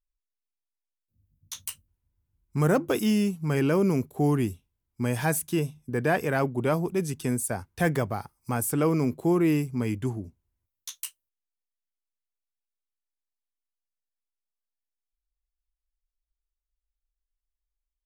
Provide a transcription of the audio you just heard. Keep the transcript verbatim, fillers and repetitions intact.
Murabba'i mai launin kore mai haske da da'ira guda huɗu jikinsa ta gaba masu launin kore mai duhu.